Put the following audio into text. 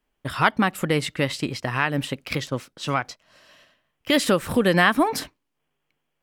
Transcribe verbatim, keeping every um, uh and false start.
zich hard maakt voor deze kwestie is de Haarlemse Christophe Zwart. Christophe, goedenavond.